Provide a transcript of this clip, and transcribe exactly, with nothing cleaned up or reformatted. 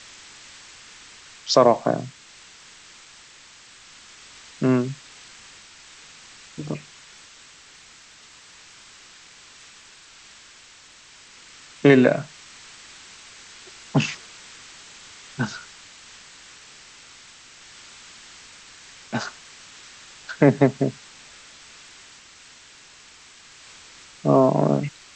بصراحة يعني. امم. اتفضل. ليه لا؟ اه.